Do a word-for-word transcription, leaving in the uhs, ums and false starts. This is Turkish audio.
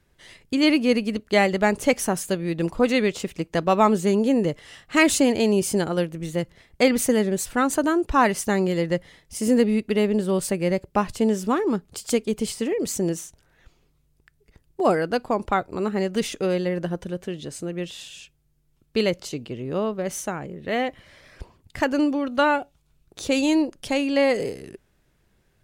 İleri geri gidip geldi. Ben Teksas'ta büyüdüm. Koca bir çiftlikte. Babam zengindi. Her şeyin en iyisini alırdı bize. Elbiselerimiz Fransa'dan, Paris'ten gelirdi. Sizin de büyük bir eviniz olsa gerek. Bahçeniz var mı? Çiçek yetiştirir misiniz? Bu arada kompartmana hani dış öğeleri de hatırlatırcasına bir biletçi giriyor vesaire. Kadın burada Kay'in Kay'le